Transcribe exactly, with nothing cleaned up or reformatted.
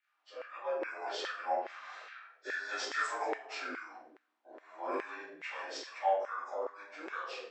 It's difficult to really place the top part of the